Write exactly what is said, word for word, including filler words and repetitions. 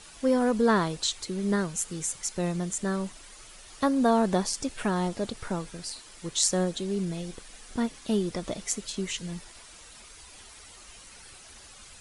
We are obliged to renounce these experiments now, and are thus deprived of the progress which surgery made by aid of the executioner.